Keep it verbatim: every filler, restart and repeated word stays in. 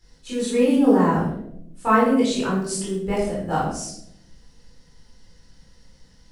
She was reading aloud, finding that she understood better thus.